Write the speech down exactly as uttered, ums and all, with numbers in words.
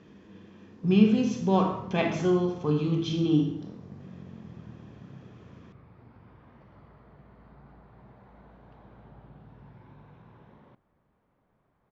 Mavis bought Pretzel for Eugenie